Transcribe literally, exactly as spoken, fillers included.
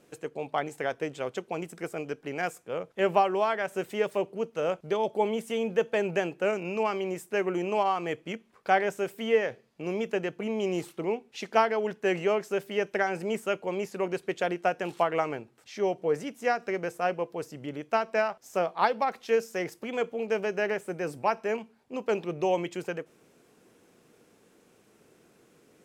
aceste companii strategice sau ce condiții trebuie să îndeplinească, evaluarea să fie făcută de o comisie independentă, nu a Ministerului, nu a AMEPIP, care să fie numită de prim-ministru și care ulterior să fie transmisă comisiilor de specialitate în Parlament. Și opoziția trebuie să aibă posibilitatea să aibă acces, să exprime punct de vedere, să dezbatem, nu pentru două mii cinci sute de